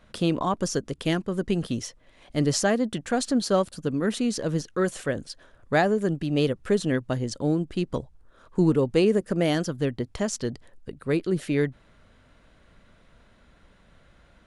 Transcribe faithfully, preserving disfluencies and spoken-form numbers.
came opposite the camp of the Pinkies, and decided to trust himself to the mercies of his Earth friends rather than be made a prisoner by his own people, who would obey the commands of their detested but greatly feared